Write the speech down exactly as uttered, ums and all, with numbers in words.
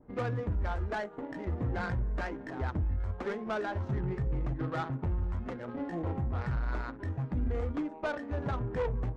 Golika like Finland Saya Premala Shiri Indra Ninamuma Meyi Pargalampo